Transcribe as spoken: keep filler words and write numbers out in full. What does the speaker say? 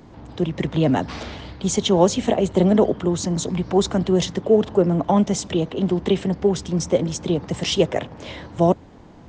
tot die probleme. Die situasie vereis dringende oplossings om die poskantoor se tekortkoming aan te spreek en doeltreffende posdienste in die streek te verseker. Waar